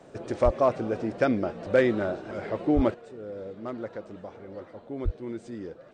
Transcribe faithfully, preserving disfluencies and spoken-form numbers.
الاتفاقات التي تمت بين حكومة مملكة البحرين والحكومة التونسية